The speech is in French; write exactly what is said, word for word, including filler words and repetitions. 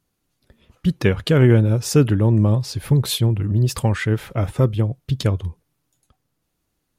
Peter Caruana cède le lendemain ses fonctions de ministre en chef à Fabian Picardo.